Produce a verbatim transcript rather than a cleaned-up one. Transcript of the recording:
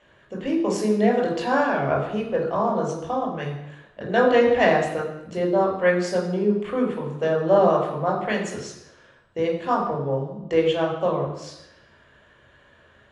The people seemed never to tire of heaping honors upon me, and no day passed that did not bring some new proof of their love for my princess, the incomparable Dejah Thoris.